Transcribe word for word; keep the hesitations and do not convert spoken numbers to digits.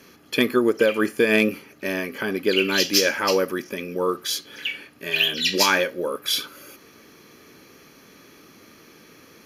tinker with everything and kind of get an idea how everything works and why it works.